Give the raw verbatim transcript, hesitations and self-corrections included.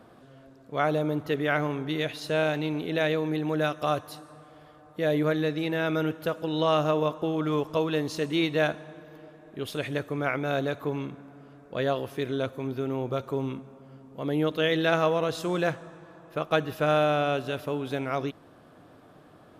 وعلى من تبعهم بإحسان إلى يوم الملاقاة. يا أيها الذين آمنوا اتقوا الله وقولوا قولا سديدا يصلح لكم أعمالكم ويغفر لكم ذنوبكم، ومن يطع الله ورسوله فقد فاز فوزا عظيما.